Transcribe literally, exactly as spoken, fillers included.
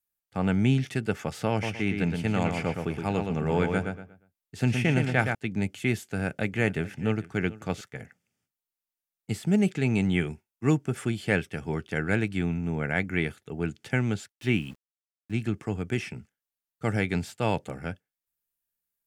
Tá na mílte de fasáistíad an chinál seo faoi halamh na róimhe, is an sin a cheachtaigh na Críostathe a greidirh nuair a cuireadh coscair. Is minic ling inniu, grúpa faoi cheillte thuairt ar religiún nó ar eagraíocht a bhfuil termas glí, legal prohibition, chur ag an stát ortha,